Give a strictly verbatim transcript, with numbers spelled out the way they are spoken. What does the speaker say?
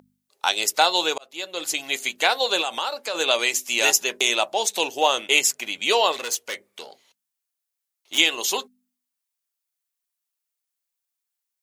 Han estado debatiendo el significado de la marca de la bestia desde que el apóstol Juan escribió al respecto. Y en los últimos